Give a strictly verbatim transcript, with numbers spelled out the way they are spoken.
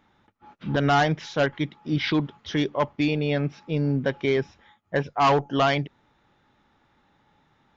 The Ninth Circuit issued three opinions in the case, as outlined.